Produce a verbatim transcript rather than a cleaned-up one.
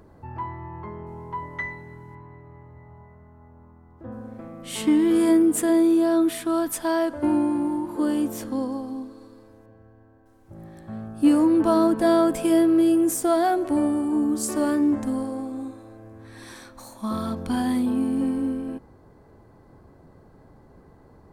誓言怎样说才不会错，拥抱到天明算不算多，花瓣雨